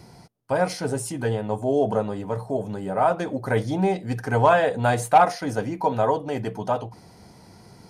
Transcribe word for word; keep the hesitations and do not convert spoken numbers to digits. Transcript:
Перше засідання новообраної Верховної Ради України відкриває найстарший за віком народний депутат України.